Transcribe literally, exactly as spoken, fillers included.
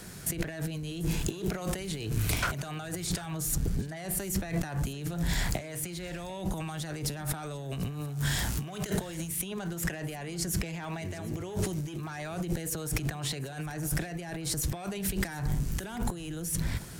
se prevenir e proteger. Então, nós estamos nessa expectativa. É, se gerou, como a Angelita já falou, um, muita coisa em cima dos crediaristas, porque realmente é um grupo de, maior de pessoas que estão chegando, mas os crediaristas podem ficar tranquilos,